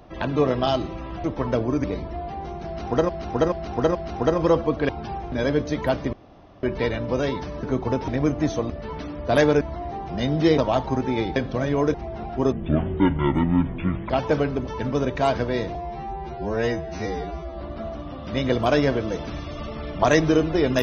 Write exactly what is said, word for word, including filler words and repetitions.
அன்றொரு நாள் கொண்ட உறுதியை உடன்பிறப்புகளை நிறைவேற்றி காட்டிவிட்டேன் என்பதை கொடுத்து நிமிர்த்தி சொல் தலைவருக்கு நெஞ்சே வாக்குறுதியை துணையோடு ஒரு நிறைவேற்றி காட்ட வேண்டும் என்பதற்காகவே உழைத்தேன். நீங்கள் மறையவில்லை. மறைந்திருந்து என்னை